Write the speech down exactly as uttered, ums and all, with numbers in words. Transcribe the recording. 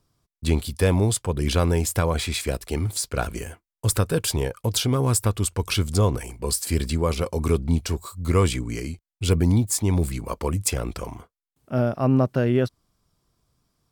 Dzięki temu z podejrzanej stała się świadkiem w sprawie. Ostatecznie otrzymała status pokrzywdzonej, bo stwierdziła, że ogrodniczuk groził jej, żeby nic nie mówiła policjantom. Anna T. jest